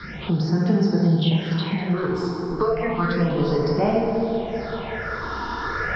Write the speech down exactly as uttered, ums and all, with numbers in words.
from symptoms within just ten months. Book your virtual visit today.